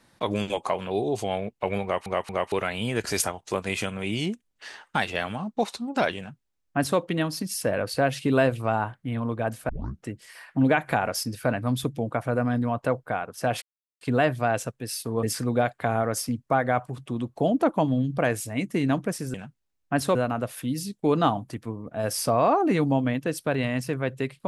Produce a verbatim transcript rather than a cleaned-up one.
algum local novo, algum algum lugar, lugar, lugar por ainda que vocês estavam planejando ir, ah, já é uma oportunidade, né? Mas sua opinião sincera, você acha que levar em um lugar diferente, um lugar caro, assim, diferente, vamos supor, um café da manhã de um hotel caro, você acha que levar essa pessoa nesse lugar caro, assim, pagar por tudo, conta como um presente e não precisa, né? Mas se for nada físico, ou não, tipo, é só ali o momento, a experiência e vai ter que